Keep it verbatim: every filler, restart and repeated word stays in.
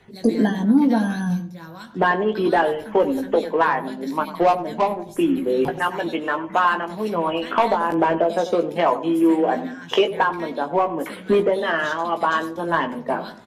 ตุลาเมื่อวานบ้านนี้ที่ใดฝนมันตกหลายมันมาท่วมในห้องปีเลยน้ำมันเป็นน้ำปลาน้ำห้วยน้อยเข้าบ้านบ้านประชาชนแถวที่อยู่อันเคสตามมันจะท่วมเหมือนมีแต่หนาวบ้านส่วนหลายมันกับ